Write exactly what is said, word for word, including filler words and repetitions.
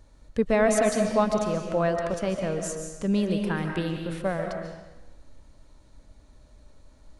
Prepare a certain quantity of boiled potatoes, the mealy kind being preferred.